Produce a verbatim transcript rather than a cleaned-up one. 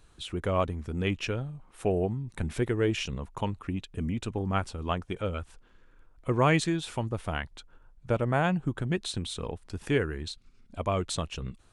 regarding the nature, form, configuration of concrete, immutable matter like the earth arises from the fact that a man who commits himself to theories about such an